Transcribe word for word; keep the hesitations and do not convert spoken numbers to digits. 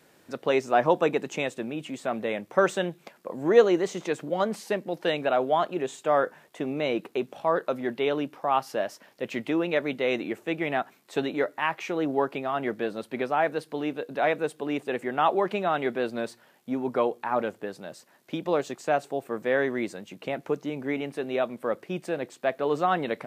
of places. I hope I get the chance to meet you someday in person, but really this is just one simple thing that I want you to start to make a part of your daily process that you're doing every day, that you're figuring out, so that you're actually working on your business, because I have this belief I have this belief that if you're not working on your business, you will go out of business. People are successful for very reasons. You can't put the ingredients in the oven for a pizza and expect a lasagna to come